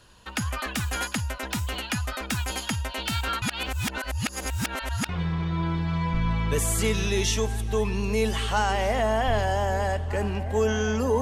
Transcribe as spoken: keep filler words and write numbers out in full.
بس اللي شفته من الحياة كان كله